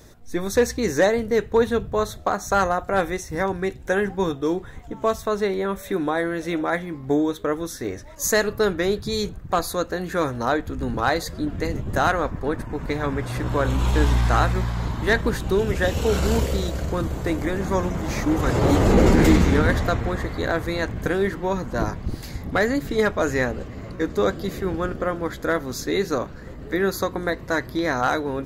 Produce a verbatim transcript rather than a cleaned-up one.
Se vocês quiserem, depois eu posso passar lá para ver se realmente transbordou e posso fazer aí uma filmagem, umas imagens boas para vocês. Sério também que passou até no jornal e tudo mais, que interditaram a ponte porque realmente ficou ali intransitável. Já é costume, já é comum que quando tem grande volume de chuva aqui na região, esta ponte aqui ela vem a transbordar. Mas enfim, rapaziada, eu tô aqui filmando para mostrar a vocês, ó. Vejam só como é que tá aqui a água, onde